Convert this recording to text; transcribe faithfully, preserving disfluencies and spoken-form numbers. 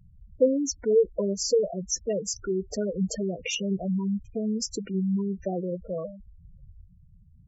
Facebook also expects greater interaction among friends to be more valuable.